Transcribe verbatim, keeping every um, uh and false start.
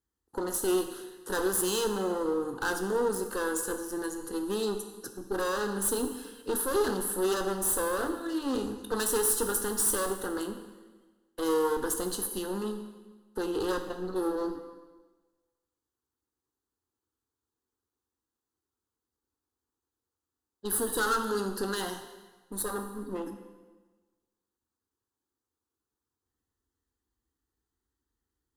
comecei traduzindo as músicas, traduzindo as entrevistas, procurando, assim, e fui indo, fui avançando e comecei a assistir bastante série também, é, bastante filme, fui abrindo... E funciona muito, né? Funciona muito mesmo.